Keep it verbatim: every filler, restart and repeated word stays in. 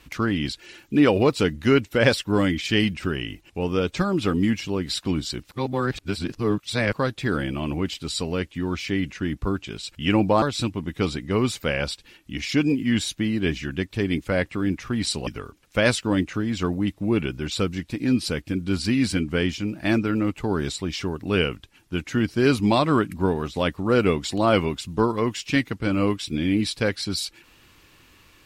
trees. Neil, what's a good, fast-growing shade tree? Well, the terms are mutually exclusive. This is the criterion on which to select your shade tree purchase. You don't buy it simply because it goes fast. You shouldn't use speed as your dictating factor in tree selection either. Fast-growing trees are weak-wooded. They're subject to insect and disease invasion, and they're notoriously short-lived. The truth is, moderate growers like red oaks, live oaks, bur oaks, chinkapin oaks, and in East Texas,